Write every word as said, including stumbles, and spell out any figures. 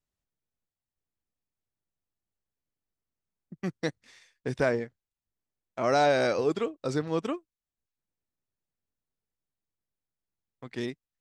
Está bien. Ahora, ¿otro? ¿Hacemos otro? Ok.